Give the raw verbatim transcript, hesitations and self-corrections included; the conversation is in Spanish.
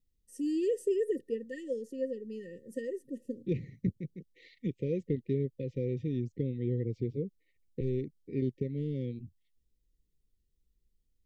Sí, sigues despierta o sigues dormida, ¿sabes? Como, ¿Sabes con qué me pasa eso? Y es como medio gracioso. Eh, el tema